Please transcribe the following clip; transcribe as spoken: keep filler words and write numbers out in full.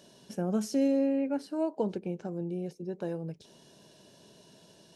ですね、私が小学校の時に多分 ディーエス 出たようなき